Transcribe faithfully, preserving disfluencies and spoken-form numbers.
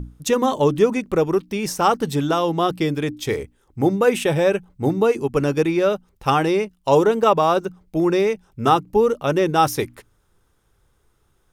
જેમાં ઔદ્યોગિક પ્રવૃત્તિ સાત જિલ્લાઓમાં કેન્દ્રિત છે મુંબઈ શહેર, મુંબઈ ઉપનગરીય, થાણે, ઔરંગાબાદ, પુણે, નાગપુર અને નાસિક.